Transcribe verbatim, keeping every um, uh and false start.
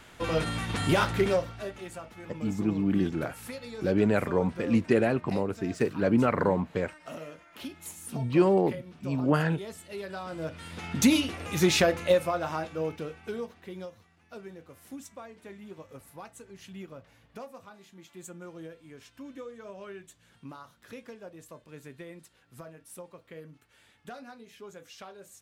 Y Bruce Willis la, la viene a romper, literal, como ahora se dice, la vino a romper. Yo igual. Welke voetbaltelieren of wat ze uslieren. Daarvoor heb ik mich deze morgen in je studio geholt. Mark Krickel, dat is der Präsident van het Soccercamp. Dan habe ich Josef Schalles